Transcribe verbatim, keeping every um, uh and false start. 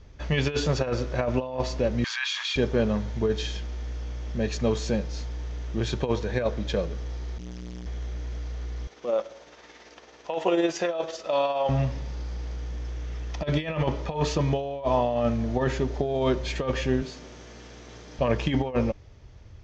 musicians has have lost that musicianship in them, which makes no sense. We're supposed to help each other. But hopefully this helps. Um, again, I'm gonna post some more on worship chord structures on a keyboard and